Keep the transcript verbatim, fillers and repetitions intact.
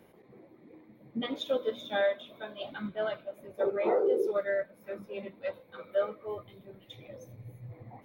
Menstrual discharge from the umbilicus is a rare disorder associated with umbilical endometriosis.